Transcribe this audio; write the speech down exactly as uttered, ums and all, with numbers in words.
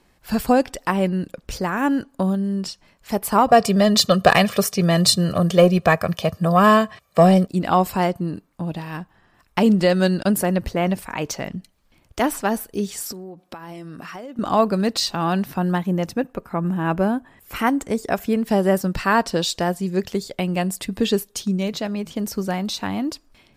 verfolgt einen Plan und verzaubert die Menschen und beeinflusst die Menschen, und Ladybug und Cat Noir wollen ihn aufhalten oder eindämmen und seine Pläne vereiteln. Das, was ich so beim halben Auge mitschauen von Marinette mitbekommen habe, fand ich auf jeden Fall sehr sympathisch, da sie wirklich ein ganz typisches Teenager-Mädchen zu sein scheint.